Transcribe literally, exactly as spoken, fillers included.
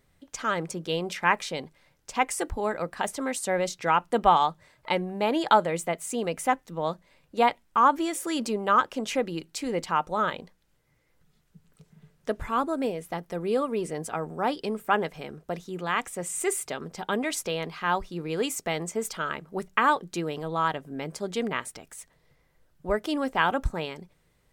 Take time to gain traction. Tech support or customer service dropped the ball, and many others that seem acceptable, yet obviously do not contribute to the top line. The problem is that the real reasons are right in front of him, but he lacks a system to understand how he really spends his time without doing a lot of mental gymnastics. Working without a plan,